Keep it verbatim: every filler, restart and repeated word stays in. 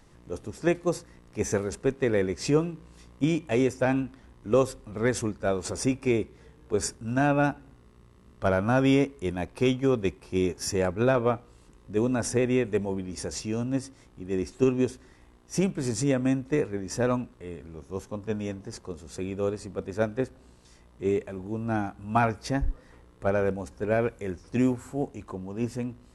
los tuxtlecos, que se respete la elección y ahí están los resultados. Así que pues nada para nadie en aquello de que se hablaba de una serie de movilizaciones y de disturbios. Simple y sencillamente realizaron eh, los dos contendientes con sus seguidores simpatizantes eh, alguna marcha para demostrar el triunfo y, como dicen,